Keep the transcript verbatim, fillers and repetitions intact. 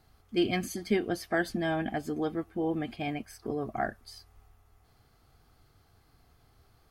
The institute was first known as the Liverpool Mechanics' School of Arts.